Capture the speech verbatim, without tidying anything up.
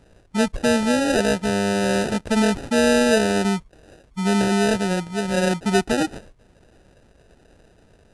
Le projet alors, euh, a commencé euh, de manière, on va dire, euh, dilettante.